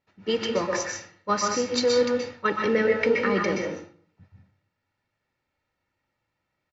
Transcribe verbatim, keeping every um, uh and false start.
Beatbox was featured on American Idol.